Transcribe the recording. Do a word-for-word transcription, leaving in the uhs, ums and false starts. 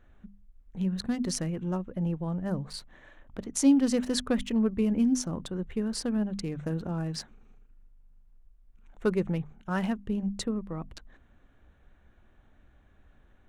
He was going to say, love anyone else, but it seemed as if this question would be an insult to the pure serenity of those eyes. Forgive me, I have been too abrupt.